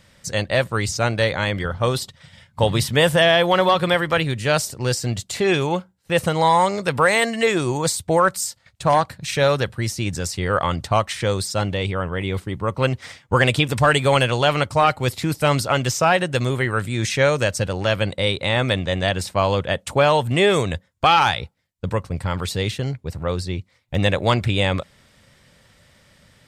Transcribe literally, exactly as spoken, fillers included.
And every Sunday, I am your host, Colby Smith. I want to welcome everybody who just listened to Fifth and Long, the brand new sports talk show that precedes us here on Talk Show Sunday here on Radio Free Brooklyn. We're going to keep the party going at eleven o'clock with Two Thumbs Undecided, the movie review show. That's at eleven a.m., and then that is followed at twelve noon by The Brooklyn Conversation with Rosie, and then at one p.m.,